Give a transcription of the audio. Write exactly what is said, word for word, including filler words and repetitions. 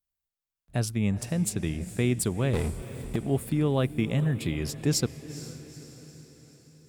As the intensity fades away, it will feel like the energy is dissipating.